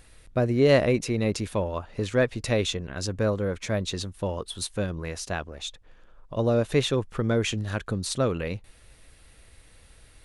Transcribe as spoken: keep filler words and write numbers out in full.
By the year eighteen eighty-four, his reputation as a builder of trenches and forts was firmly established. Although official promotion had come slowly,